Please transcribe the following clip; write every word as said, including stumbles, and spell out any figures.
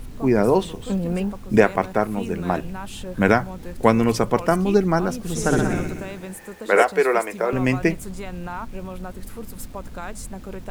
cuidadosos de apartarnos del mal, ¿verdad? Cuando nos apartamos del mal, las cosas salen bien, ¿verdad? Pero lamentablemente